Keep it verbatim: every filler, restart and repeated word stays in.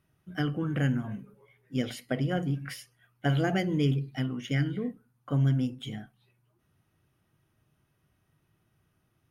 algun renom, i els periòdics parlaven d'ell elogiant-lo com a metge.